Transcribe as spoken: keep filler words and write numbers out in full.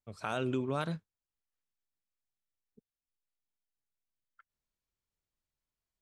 nó khá là lưu loát á.